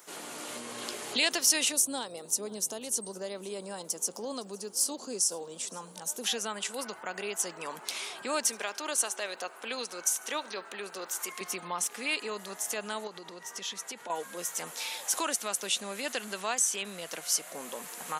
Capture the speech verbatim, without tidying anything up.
Лето все еще с нами. Сегодня в столице, благодаря влиянию антициклона, будет сухо и солнечно. Остывший за ночь воздух прогреется днем. Его температура составит от плюс двадцати трёх до плюс двадцати пяти в Москве и от двадцати одного до двадцати шести по области. Скорость восточного ветра два - семь метров в секунду.